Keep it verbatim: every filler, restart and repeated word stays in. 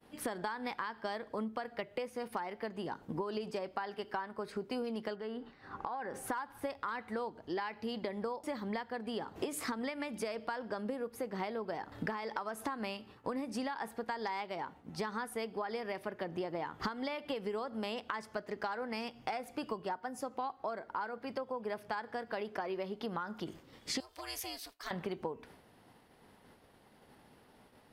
सरदार ने आकर उन पर कट्टे से फायर कर दिया। गोली जयपाल के कान को छूती हुई निकल गई और सात से आठ लोग लाठी डंडों से हमला कर दिया। इस हमले में जयपाल गंभीर रूप से घायल हो गया। घायल अवस्था में उन्हें जिला अस्पताल लाया गया, जहां से ग्वालियर रेफर कर दिया गया। हमले के विरोध में आज पत्रकारों ने एसपी को ज्ञापन सौंपा और आरोपितों को गिरफ्तार कर कड़ी कार्यवाही की मांग की। शिवपुरी से यूसुफ खान की रिपोर्ट।